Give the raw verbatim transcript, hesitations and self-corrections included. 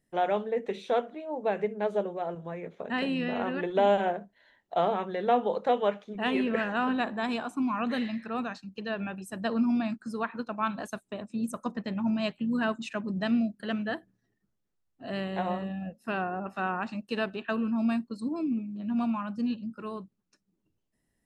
على رملة الشاطئ وبعدين نزلوا بقى المَيّة، فكان أيوه عاملين رُحتِ لها آه، عاملين لها مؤتمر كبير. أيوه آه، لأ ده هي أصلًا معرّضة للانقراض، عشان كده ما بيصدّقوا إن هم ينقذوا واحدة، طبعًا للأسف في ثقافة إن هم ياكلوها ويشربوا الدم والكلام ده. آه. آآ ف فعشان كده بيحاولوا إن هم ينقذوهم، لإن هم معرّضين للانقراض.